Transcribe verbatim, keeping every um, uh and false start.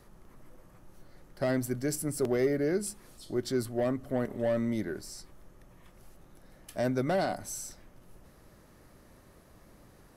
times the distance away it is, which is one point one meters. And the mass